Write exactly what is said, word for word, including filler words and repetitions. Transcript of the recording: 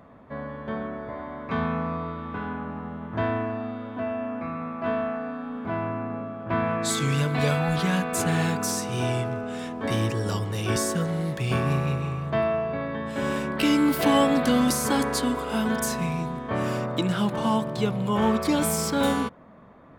樹蔭有一隻蟬跌落你身邊，驚慌到失足向前，然後撲入我一雙